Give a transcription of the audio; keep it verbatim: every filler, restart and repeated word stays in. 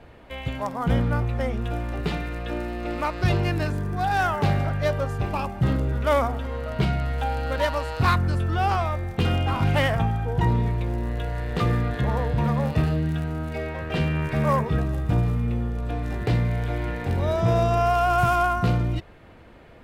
Well, honey, nothing, nothing in this world could ever stop this love, could ever stop this love I have for you. Oh, no. Oh, no.